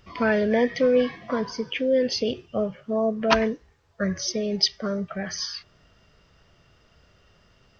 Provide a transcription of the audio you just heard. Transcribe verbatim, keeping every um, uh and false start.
Parliamentary constituency of Holborn and Saint Pancras.